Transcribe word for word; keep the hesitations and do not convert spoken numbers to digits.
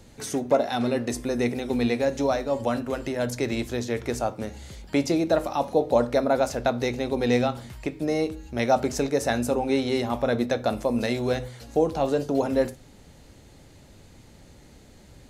Super AMOLED display देखने को मिलेगा जो आएगा वन ट्वेंटी हर्ट्ज के रिफ्रेश रेट के साथ में। पीछे की तरफ आपको क्वाड कैमरा का सेटअप देखने को मिलेगा। कितने मेगापिक्सल के सेंसर होंगे ये यहाँ पर अभी तक कंफर्म नहीं हुए। Four thousand two hundred